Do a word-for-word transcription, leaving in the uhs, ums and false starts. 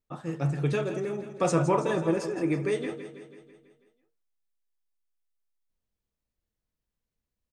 ¿Has has escuchado que tiene un pasaporte, me parece, arequipeño?